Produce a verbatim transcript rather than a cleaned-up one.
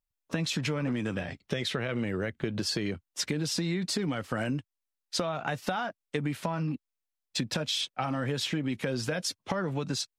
Thanks for joining me today. Thanks for having me, Rick. Good to see you. It's good to see you too, my friend. So I thought it'd be fun to touch on our history because that's part of what this